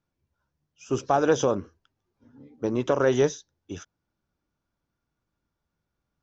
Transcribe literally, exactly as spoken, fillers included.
Sus padres son Benito Reyes y